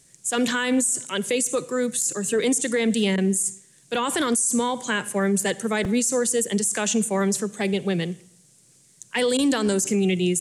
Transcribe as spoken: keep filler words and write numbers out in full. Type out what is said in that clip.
sometimes on Facebook groups or through Instagram D Ms, but often on small platforms that provide resources and discussion forums for pregnant women. I leaned on those communities